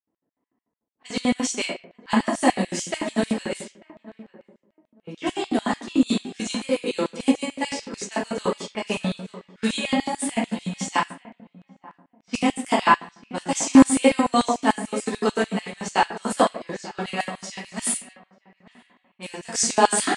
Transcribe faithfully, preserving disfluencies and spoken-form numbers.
はじめまして、アナウンサーの吉崎典子です。去年の秋にフジテレビを定年退職したことをきっかけにフリーアナウンサーになりました。しがつから私の正論を担当することになりました。どうぞよろしくお願い申し上げます。私はさん